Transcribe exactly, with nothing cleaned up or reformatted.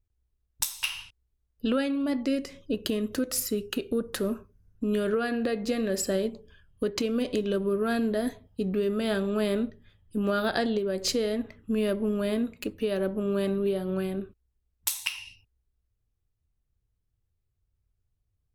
Lweny madit i kind Tutsi ki Hutu nyo Rwanda Genocide otimme i lobo Rwanda i dwe me ang'wen i mwaka alip acel mia abung'wen ki pyera abung'wen wi ang'wen.